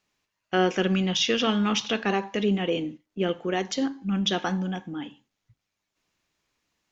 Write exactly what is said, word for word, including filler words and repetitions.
La determinació és el nostre caràcter inherent, i el coratge no ens ha abandonat mai.